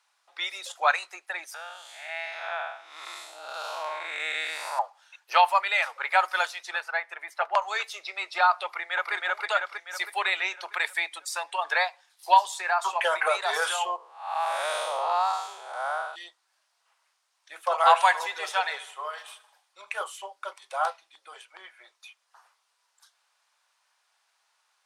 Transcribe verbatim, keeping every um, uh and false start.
Pires, quarenta e três anos. João Famileno, obrigado pela gentileza da entrevista. Boa noite. De imediato, a primeira, primeira, primeira, primeira. Se for eleito prefeito de Santo André, qual será a sua primeira ação? De falar a partir de janeiro, em que eu sou candidato de dois mil e vinte.